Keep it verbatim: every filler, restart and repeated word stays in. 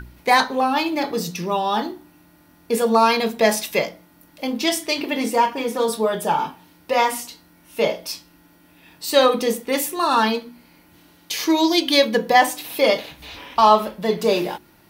that line that was drawn is a line of best fit. And just think of it exactly as those words are, best fit. So does this line truly give the best fit of the data?